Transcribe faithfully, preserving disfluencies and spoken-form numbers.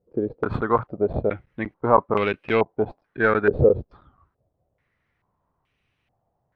sellistesse kohtadesse ning pühapäeval Etioopiast ja Odessast.